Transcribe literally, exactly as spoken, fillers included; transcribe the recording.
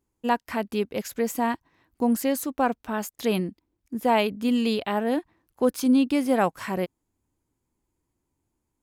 लाक्षाद्वीप एक्सप्रेसआ गंसे superfast train जाय दिल्ली आरो क'च्चिनि गेजेराव खारो।